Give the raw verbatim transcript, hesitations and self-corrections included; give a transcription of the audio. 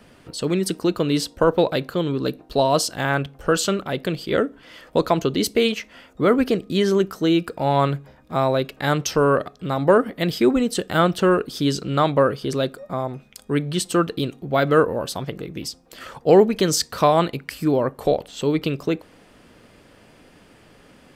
So we need to click on this purple icon with like plus and person icon here. We'll come to this page where we can easily click on uh, like enter number, and here we need to enter his number. He's like um, registered in Viber or something like this. Or we can scan a Q R code. So we can click